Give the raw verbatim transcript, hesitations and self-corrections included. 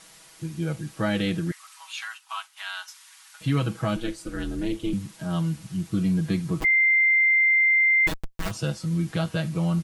we do every Friday, the Real Shares podcast, a few other projects that are in the making, um, including the Big Book process, and we've got that going